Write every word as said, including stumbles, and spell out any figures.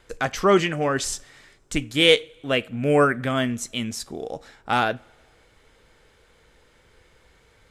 a Trojan horse to get like more guns in school. Uh,